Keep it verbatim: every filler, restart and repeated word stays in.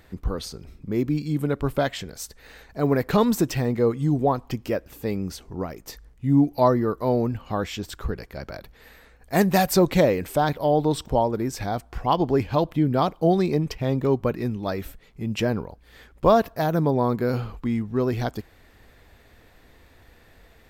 person, maybe even a perfectionist. And when it comes to tango, you want to get things right. You are your own harshest critic, I bet. And that's okay. In fact, all those qualities have probably helped you not only in tango, but in life in general. But Adam Malonga, we really have to